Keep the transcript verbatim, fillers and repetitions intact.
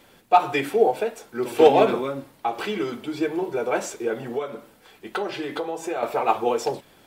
Par défaut, en fait, le forum a pris le deuxième nom de l'adresse et a mis one. Et quand j'ai commencé à faire l'arborescence